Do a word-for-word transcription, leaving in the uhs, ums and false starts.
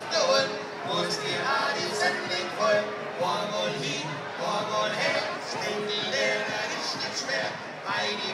Der Hund muss gerade senden voll. Morgen hin, morgen her, ständig der ist nicht schwer.